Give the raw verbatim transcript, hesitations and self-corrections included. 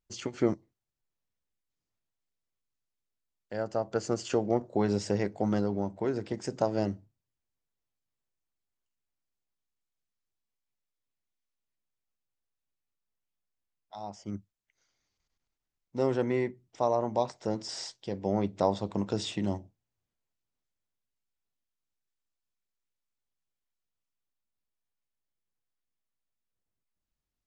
Assistir um filme. É, eu tava pensando em assistir alguma coisa. Você recomenda alguma coisa? O que que você tá vendo? Ah, sim. Não, já me falaram bastante que é bom e tal, só que eu nunca assisti, não.